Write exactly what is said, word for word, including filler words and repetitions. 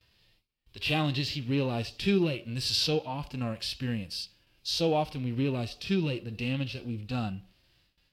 The challenge is he realized too late, and this is so often our experience. So often we realize too late the damage that we've done.